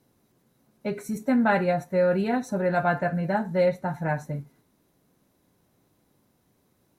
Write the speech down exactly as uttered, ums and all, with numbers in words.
Existen varias teorías sobre la paternidad de esta frase.